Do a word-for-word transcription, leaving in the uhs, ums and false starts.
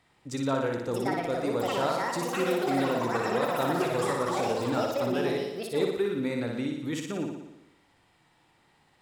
ಜಿಲ್ಲಾಡಳಿತವು ಪ್ರತಿ ವರ್ಷ ಚಿತ್ತಿರೆ ತಿಂಗಳಲ್ಲಿ ಬರುವ ತಮಿಳು ಹೊಸ ವರ್ಷದ ದಿನ ಅಂದರೆ ಏಪ್ರಿಲ್ ಮೇನಲ್ಲಿ ವಿಷ್ಣು